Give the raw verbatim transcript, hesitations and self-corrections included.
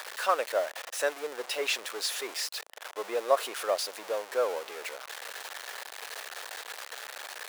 Connachar, send the invitation to his feast. Will be unlucky for us if we don't go, O Deirdre.